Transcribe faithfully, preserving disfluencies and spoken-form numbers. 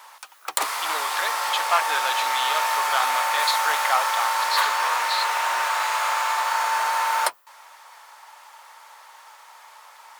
Inoltre fece parte della giuria al programma Best Breakout Artist Awards.